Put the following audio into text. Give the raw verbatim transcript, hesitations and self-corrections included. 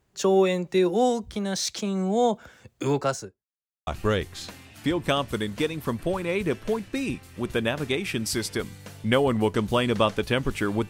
ちょうえんっていう大きな資金を動かす。Brakes. Feel confident getting from point A to point B with the navigation system. No one will complain about the temperature with